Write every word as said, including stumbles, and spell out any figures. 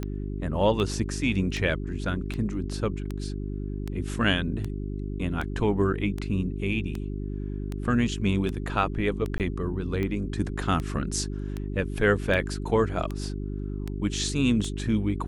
and all the succeeding chapters on kindred subjects. A friend, in October eighteen eighty, furnished me with a copy of a paper relating to the conference at Fairfax Courthouse, which seems to require